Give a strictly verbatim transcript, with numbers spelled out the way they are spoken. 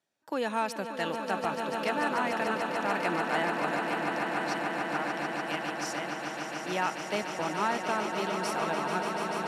Haku ja haastattelu tapahtui kevään aikana, tarkemmat ajankohdat ilmoitetaan sitten tarkemmin erikseen. Ja Teppoon haetaan ilmassa olevan haku